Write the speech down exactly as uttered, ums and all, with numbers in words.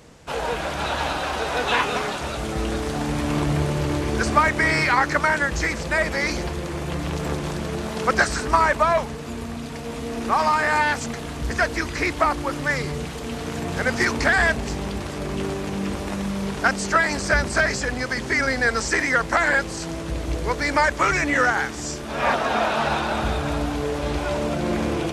This might be our Commander-in-Chief's Navy, but this is my boat. And all I ask is that you keep up with me. And if you can't, that strange sensation you'll be feeling in the seat of your pants will be my boot in your ass.